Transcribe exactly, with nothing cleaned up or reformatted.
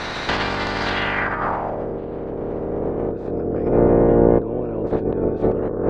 Listen to me. No one else can do this but her.